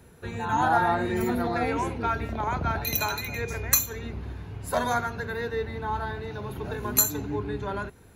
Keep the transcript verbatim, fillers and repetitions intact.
नारायणी नमस्ते ओम काली महाकाली काली के परमेश्वरी सर्वानंद करे देवी नारायणी नमस्ते माता चिंतपूर्णी ज्वाला